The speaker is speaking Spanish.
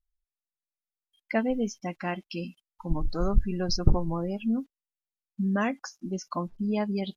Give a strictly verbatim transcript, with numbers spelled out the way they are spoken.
Cabe destacar que, como todo filósofo moderno, Marx desconfía abiertamente